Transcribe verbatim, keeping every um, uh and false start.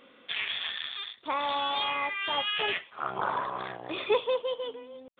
Peppa Pig.